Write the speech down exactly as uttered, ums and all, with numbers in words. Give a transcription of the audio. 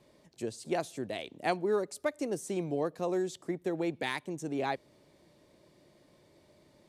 just yesterday. And we're expecting to see more colors creep their way back into the eye.